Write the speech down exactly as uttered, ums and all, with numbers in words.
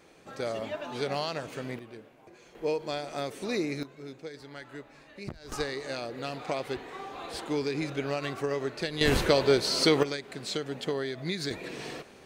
Uh, it was an honor for me to do. Well, my uh, Flea, who, who plays in my group, he has a uh, nonprofit school that he's been running for over ten years called the Silver Lake Conservatory of Music.